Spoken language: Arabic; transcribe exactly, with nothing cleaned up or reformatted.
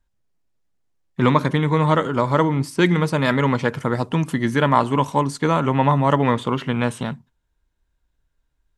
اللي هم خايفين يكونوا هر... لو هربوا من السجن مثلا يعملوا مشاكل، فبيحطوهم في جزيرة معزولة خالص كده، اللي هم مهما هربوا ما يوصلوش للناس يعني.